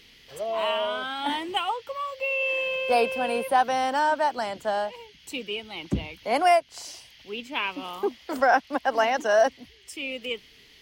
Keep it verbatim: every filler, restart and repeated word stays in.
Hello. And the Okmulgee. Day twenty-seven of Atlanta. To the Atlantic. In which we travel from Atlanta to the